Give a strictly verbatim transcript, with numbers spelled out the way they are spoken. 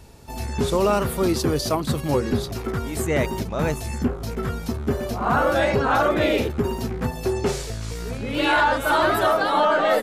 Solar foi isso, Sounds of Maldives. Isso é aqui, mas Haruming, Haruming. We are the Sounds of Maldives.